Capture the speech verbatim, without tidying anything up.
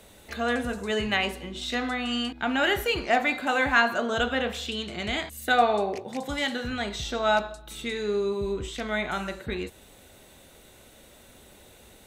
Colors look really nice and shimmery. I'm noticing every color has a little bit of sheen in it, so hopefully that doesn't like show up too shimmery on the crease.